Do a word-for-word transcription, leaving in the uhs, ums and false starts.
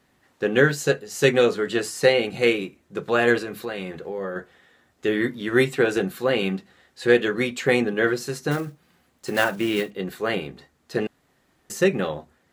The nerve signals were just saying, hey, the bladder's inflamed or the urethra is inflamed, so we had to retrain the nervous system to not be inflamed, to signal